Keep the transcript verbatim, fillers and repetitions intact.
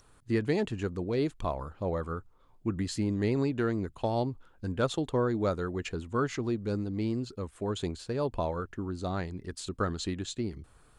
The advantage of the wave power, however, would be seen mainly during the calm and desultory weather which has virtually been the means of forcing sail power to resign its supremacy to steam.